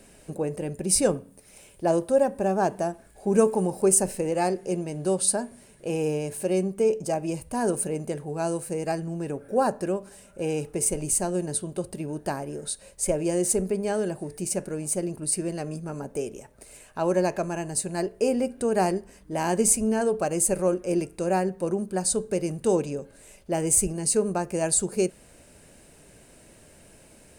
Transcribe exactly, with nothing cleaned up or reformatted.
encuentra en prisión. La doctora Pravata juró como jueza federal en Mendoza, eh, frente, ya había estado frente al Juzgado Federal número cuatro, eh, especializado en asuntos tributarios. Se había desempeñado en la justicia provincial, inclusive en la misma materia. Ahora la Cámara Nacional Electoral la ha designado para ese rol electoral por un plazo perentorio. La designación va a quedar sujeta